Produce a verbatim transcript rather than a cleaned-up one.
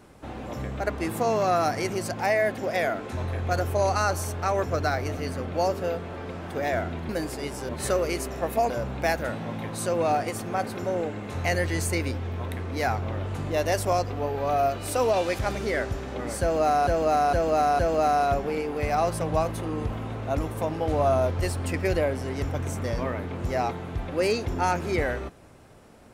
Okay. But before uh, it is air to air. Okay. But for us, our product it is water to air. Is, so it's perform better. Okay. So uh, it's much more energy saving. Okay. Yeah. All right. Yeah, that's what. Uh, so uh, we come here. All right. So uh, so uh, so, uh, so uh, we we also want to uh, look for more uh, distributors in Pakistan. All right. Yeah. We are here